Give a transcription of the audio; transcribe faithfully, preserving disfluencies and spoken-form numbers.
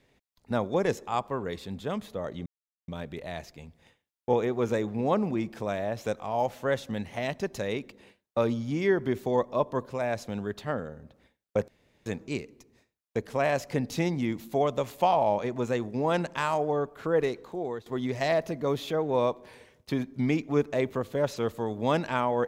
Now, what is Operation Jumpstart, you might be asking? Well, it was a one-week class that all freshmen had to take a year before upperclassmen returned. But that wasn't it. The class continued for the fall. It was a one-hour credit course where you had to go show up to meet with a professor for one hour